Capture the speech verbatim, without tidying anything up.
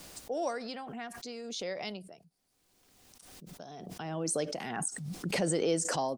Or you don't have to share anything. But I always like to ask, because it is called